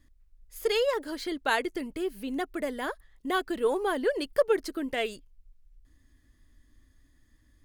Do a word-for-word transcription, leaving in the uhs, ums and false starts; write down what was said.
శ్రేయా ఘోషాల్ పాడుతుంటే విన్నప్పుడల్లా నాకు రోమాలు నిక్కపొడుచుకుంటాయి.